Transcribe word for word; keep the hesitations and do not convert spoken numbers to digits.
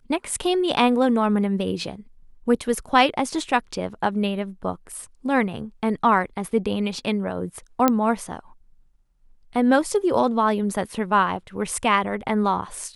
Next came the Anglo-Norman invasion, which was quite as destructive of native books, learning, and art as the Danish inroads, or more so. And most of the old volumes that survived were scattered and lost.